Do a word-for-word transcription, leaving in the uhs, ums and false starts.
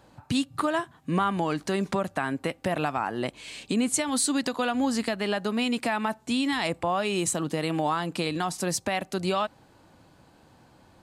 piccola ma molto importante per la valle. Iniziamo subito con la musica della domenica mattina e poi saluteremo anche il nostro esperto di oggi.